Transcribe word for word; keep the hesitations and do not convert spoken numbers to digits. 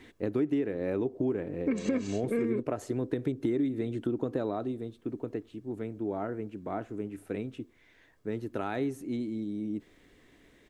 é doideira, é loucura. É, é monstro vindo pra cima o tempo inteiro e vem de tudo quanto é lado e vem de tudo quanto é tipo. Vem do ar, vem de baixo, vem de frente, vem de trás e... e